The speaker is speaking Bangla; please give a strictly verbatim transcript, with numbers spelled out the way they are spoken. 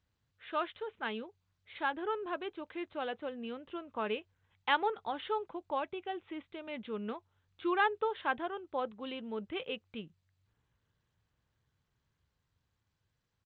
ষষ্ঠ স্নায়ু সাধারণভাবে চোখের চলাচল নিয়ন্ত্রণ করে এমন অসংখ্য কর্টিক্যাল সিস্টেমের জন্য চূড়ান্ত সাধারণ পথগুলির মধ্যে একটি।